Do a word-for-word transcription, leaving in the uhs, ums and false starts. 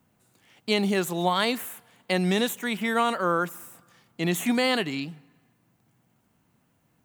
In his life and ministry here on earth, in his humanity,